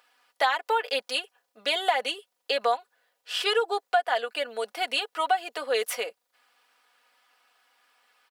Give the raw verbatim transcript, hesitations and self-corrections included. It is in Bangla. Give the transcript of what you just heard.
তারপর এটি বেল্লারি এবং শিরুগুপ্পা তালুকের মধ্যে দিয়ে প্রবাহিত হয়েছে।